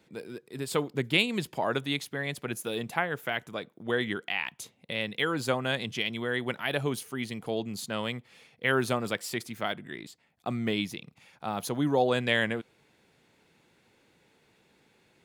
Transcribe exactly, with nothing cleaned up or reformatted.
The, the, so the game is part of the experience, but it's the entire fact of like where you're at. And Arizona in January, when Idaho's freezing cold and snowing, Arizona's like sixty-five degrees. Amazing. Uh, so we roll in there, and it was